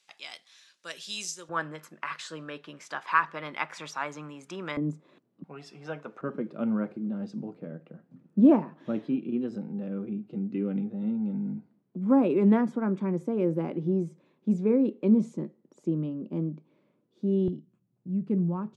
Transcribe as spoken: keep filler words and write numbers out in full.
yet. But he's the one that's actually making stuff happen and exercising these demons. Well, he's, he's like the perfect unrecognizable character. Yeah. Like, he, he doesn't know he can do anything. and Right, and that's what I'm trying to say, is that he's he's very innocent seeming, and he, you can watch